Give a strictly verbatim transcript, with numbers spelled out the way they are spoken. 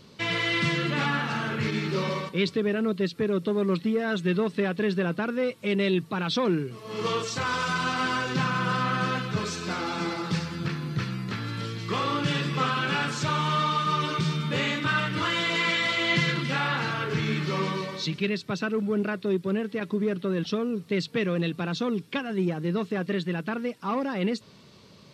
Este verano te espero todos los días de doce a tres de la tarde en el Parasol. Todos a la costa, con el Parasol de Manuel Garrido. Si quieres pasar un buen rato y ponerte a cubierto del sol, te espero en el Parasol cada día de doce a tres de la tarde, ahora en este...